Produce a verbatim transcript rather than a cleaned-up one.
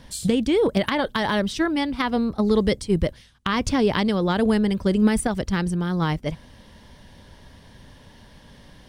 They do. And I don't, I, I'm sure men have them a little bit too. But I tell you, I know a lot of women, including myself at times in my life, that